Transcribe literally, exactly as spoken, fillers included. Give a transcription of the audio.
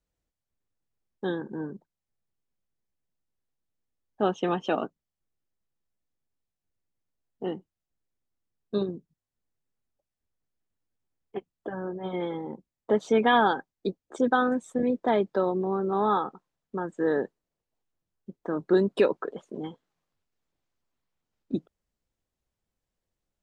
うんうん。そうしましょう。うん。うん。えっとね、私が一番住みたいと思うのは、まず、えっと、文京区ですね。い